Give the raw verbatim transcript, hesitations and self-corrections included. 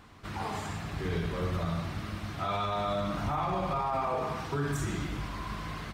Good, well done. Um, how about pretty?